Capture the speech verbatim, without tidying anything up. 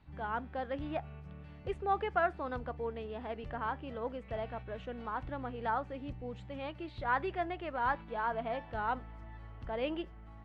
काम कर रही है। इस मौके पर सोनम कपूर ने यह भी कहा कि लोग इस तरह का प्रश्न मात्र महिलाओं से ही पूछते हैं कि शादी करने के बाद क्या वह काम करेंगी।